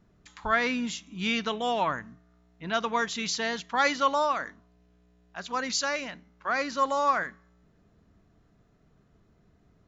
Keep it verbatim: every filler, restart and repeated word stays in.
praise ye the Lord. In other words, he says, praise the Lord. That's what he's saying. Praise the Lord.